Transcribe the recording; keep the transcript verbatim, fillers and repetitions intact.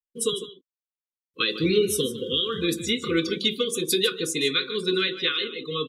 Ouais, tout le monde s'en branle de ce titre. Le truc kiffant, c'est de se dire que c'est les vacances de Noël qui arrivent et qu'on va